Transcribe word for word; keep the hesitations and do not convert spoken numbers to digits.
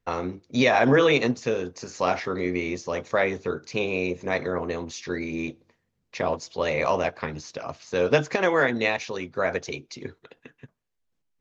Um, yeah, I'm really into to slasher movies like Friday the thirteenth, Nightmare on Elm Street, Child's Play, all that kind of stuff. So that's kind of where I naturally gravitate to.